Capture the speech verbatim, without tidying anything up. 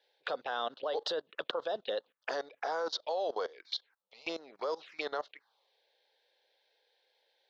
compound, like to prevent it. And as always, being wealthy enough to